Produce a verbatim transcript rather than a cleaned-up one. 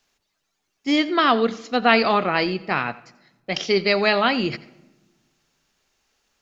Dydd Mawrth fyddai orau i Dad, felly fe wela i chi.